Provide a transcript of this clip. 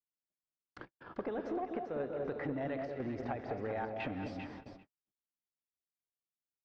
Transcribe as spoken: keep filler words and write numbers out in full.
Okay, let's look at the, the kinetics for these types of reactions.